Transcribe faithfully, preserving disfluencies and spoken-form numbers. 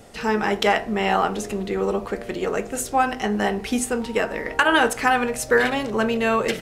Time I get mail, I'm just gonna do a little quick video like this one and then piece them together. I don't know, it's kind of an experiment. Let me know if